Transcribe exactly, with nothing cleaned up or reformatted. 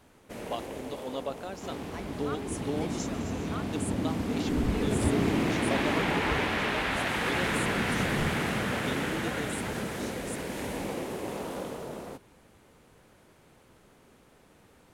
Baktığında ona bakarsan doğu, doğu de bundan beş bin yıl